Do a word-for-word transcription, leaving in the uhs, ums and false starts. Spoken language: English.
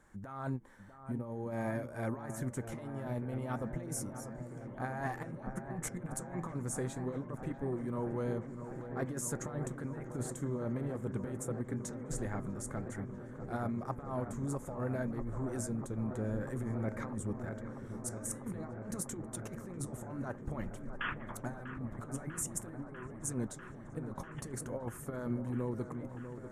done, you know, uh, uh, right through to Kenya and many other places. Uh, and it triggered its own conversation where a lot of people, you know, were, I guess, uh, trying to connect this to uh, many of the debates that we continuously have in this country um, about who's a foreigner and maybe who isn't, and uh, everything that comes with that. So this evening, just to, to kick things off on that point, um, because I guess yesterday we were raising it in the context of, um, you know, the